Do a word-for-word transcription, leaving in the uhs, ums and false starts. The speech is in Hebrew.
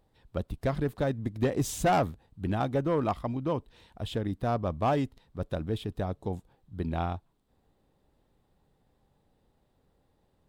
ותיקח רבקה את בגדי עשיו, בנה הגדול, החמודות, אשר איתה בבית, ותלבש את יעקב בנה